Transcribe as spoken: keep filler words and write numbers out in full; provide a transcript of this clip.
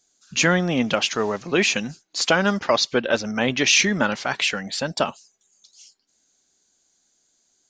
During the Industrial Revolution, Stoneham prospered as a major shoe manufacturing centre.